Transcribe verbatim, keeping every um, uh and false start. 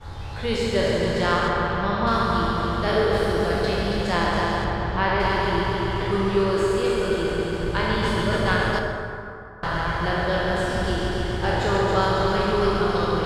Christ ꯄꯨꯖꯥ ꯃꯃꯥꯡꯒꯤ ꯇꯔꯨꯛꯁꯨꯕ ꯆꯍꯤꯆꯥꯗ ꯚꯥꯔꯠꯀꯤ ꯒꯨꯟꯌꯣ ꯁꯦꯝꯕꯒꯤ ꯑꯅꯤꯁꯨꯕ ꯇꯥꯡꯀꯛ ꯂꯝꯗꯝ ꯑꯁꯤꯒꯤ ꯑꯆꯧꯕ ꯃꯌꯣꯜ ꯑꯃ